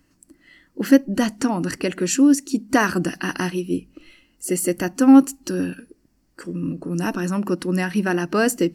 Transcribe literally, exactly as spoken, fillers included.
au fait d'attendre quelque chose qui tarde à arriver. C'est cette attente de, qu'on, qu'on a, par exemple, quand on arrive à la poste et